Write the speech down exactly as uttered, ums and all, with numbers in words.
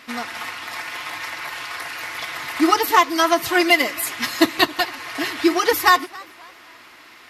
You would have had another three minutes. You would have had...